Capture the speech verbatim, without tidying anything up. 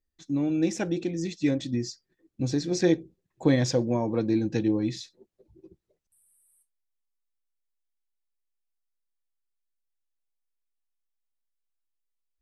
Não, nem sabia que ele existia antes disso. Não sei se você conhece alguma obra dele anterior a isso.